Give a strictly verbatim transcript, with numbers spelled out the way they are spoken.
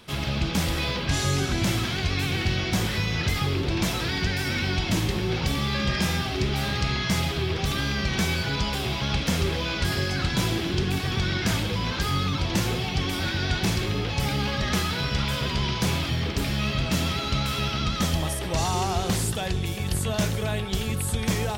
Москва, столица, границы